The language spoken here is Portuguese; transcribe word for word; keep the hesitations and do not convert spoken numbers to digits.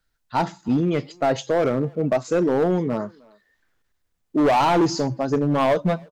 Rafinha, que está estourando com o Barcelona. O Alisson fazendo uma ótima